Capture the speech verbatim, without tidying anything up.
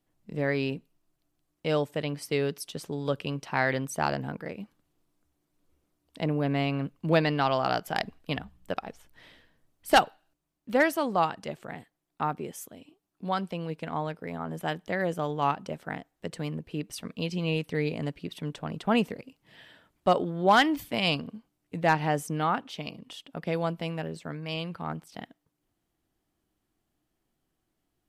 very ill-fitting suits, just looking tired and sad and hungry. And women, women not allowed outside, you know, the vibes. So there's a lot different, obviously. One thing we can all agree on is that there is a lot different between the peeps from eighteen eighty-three and the peeps from twenty twenty-three. But one thing that has not changed, okay, one thing that has remained constant